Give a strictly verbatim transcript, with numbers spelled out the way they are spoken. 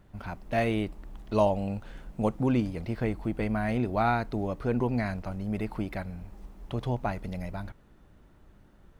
ครับได้ลองงดบุหรี่อย่างที่เคยคุยไปไหมหรือว่าตัวเพื่อนร่วมงานตอนนี้มีได้คุยกันทั่วๆไปเป็นยังไงบ้างครับ